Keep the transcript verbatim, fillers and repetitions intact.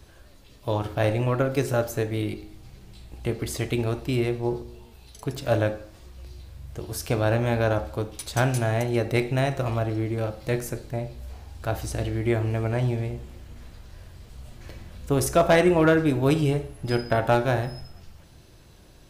और firing order के हिसाब से भी टेपिड सेटिंग होती है वो कुछ अलग। तो उसके बारे में अगर आपको जानना है या देखना है तो हमारी वीडियो आप देख सकते हैं, काफ़ी सारी वीडियो हमने बनाई हुई है। तो इसका फायरिंग ऑर्डर भी वही है जो टाटा का है।